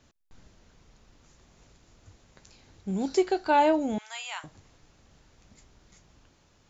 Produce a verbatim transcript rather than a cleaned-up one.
ну ты какая умная